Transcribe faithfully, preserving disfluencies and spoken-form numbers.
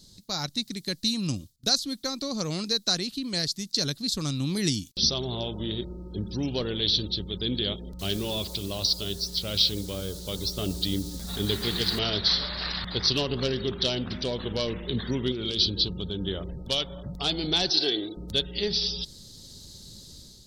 ਭਾਰਤੀ cricket team ਨੂੰ ਦਸ ਵਿਕਟਾਂ ਤੋਂ ਹਰਾਉਣ ਦੇ ਤਾਰੀਖੀ ਮੈਚ ਦੀ ਝਲਕ ਵੀ ਸੁਣਨ ਨੂੰ ਮਿਲੀ। Somehow we improve our relationship with India. I know after last night's thrashing by Pakistan team in the cricket match, it's not a very good time to talk about improving relationship with India. But I'm imagining that if